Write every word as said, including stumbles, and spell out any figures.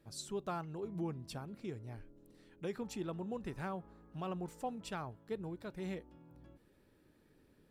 và xua tan nỗi buồn chán khi ở nhà. Đây không chỉ là một môn thể thao mà là một phong trào kết nối các thế hệ.